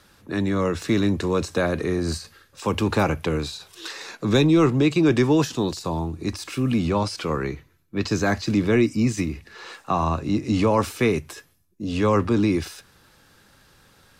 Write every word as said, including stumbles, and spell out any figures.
and your feeling towards that is for two characters. When you're making a devotional song, it's truly your story, which is actually very easy. Uh, your faith, your belief.